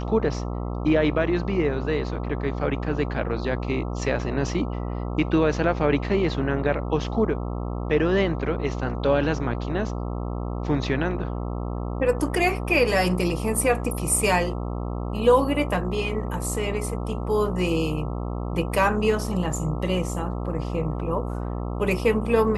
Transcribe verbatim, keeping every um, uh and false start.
oscuras. Y hay varios videos de eso, creo que hay fábricas de carros ya que se hacen así, y tú vas a la fábrica y es un hangar oscuro, pero dentro están todas las máquinas funcionando. Pero ¿tú crees que la inteligencia artificial logre también hacer ese tipo de, de cambios en las empresas, por ejemplo? Por ejemplo,